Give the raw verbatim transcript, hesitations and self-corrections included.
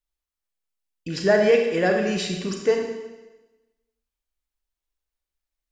Hizlariek erabili zituzten